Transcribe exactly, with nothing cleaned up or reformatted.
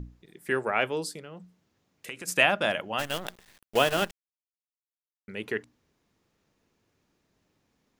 if you're rivals, you know, take a stab at it. Why not? Why not make your